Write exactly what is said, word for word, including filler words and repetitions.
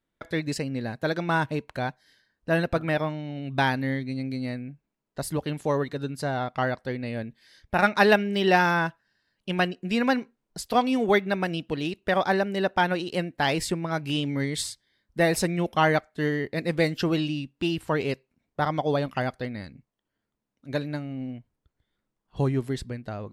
character design nila. Talagang ma-hype ka. Lalo na pag merong banner, ganyan-ganyan. Tapos looking forward ka dun sa character na yon. Parang alam nila, imani- hindi naman strong yung word na manipulate, pero alam nila paano i-entice yung mga gamers dahil sa new character and eventually pay for it para makuha yung character na yan. Ang galing ng Hoyoverse ba yung tawag?